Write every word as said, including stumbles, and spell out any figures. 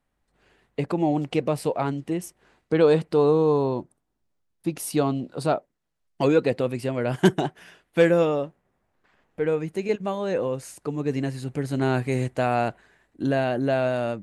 Es como un qué pasó antes, pero es todo ficción. O sea, obvio que es todo ficción, ¿verdad? Pero, pero viste que el Mago de Oz como que tiene así sus personajes, está la, la